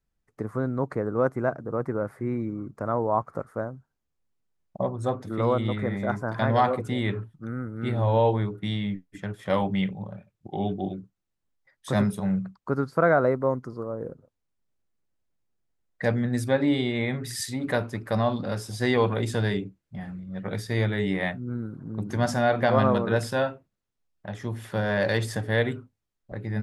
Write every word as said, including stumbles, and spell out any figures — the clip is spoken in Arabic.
التليفون النوكيا دلوقتي، لا دلوقتي بقى فيه تنوع اكتر، فاهم؟ اه بالظبط، اللي في هو النوكيا مش احسن حاجة أنواع برضه. كتير. في امم هواوي وفي مش عارف شاومي و- وأوبو كنت وسامسونج. كنت بتتفرج على ايه بقى وانت صغير؟ كان بالنسبة لي ام بي ثلاثة كانت القناة الأساسية والرئيسة ليا، يعني الرئيسية ليا يعني. كنت امم مثلا أرجع من وانا برضه. المدرسة أشوف آه، عيش سفاري، أكيد